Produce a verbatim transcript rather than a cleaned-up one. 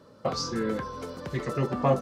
Se fica preocupado